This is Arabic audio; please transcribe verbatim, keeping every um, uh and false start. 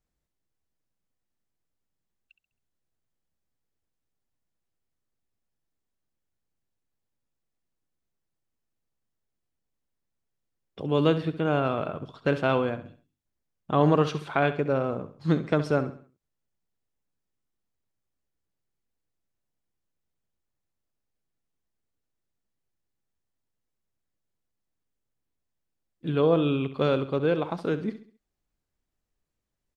طب والله دي فكرة مختلفة أوي يعني. أول مرة أشوف حاجة كده من كام سنة. اللي هو الق- القضية اللي حصلت دي.